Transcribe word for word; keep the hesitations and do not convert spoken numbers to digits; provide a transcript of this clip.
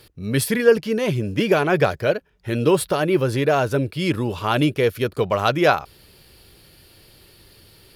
مصری لڑکی نے ہندی گانا گا کر ہندوستانی وزیر اعظم کی روحانی کیفیت کو بڑھا دیا۔